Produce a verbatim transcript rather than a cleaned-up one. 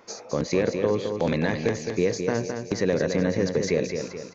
conciertos, homenajes, fiestas y celebraciones especiales.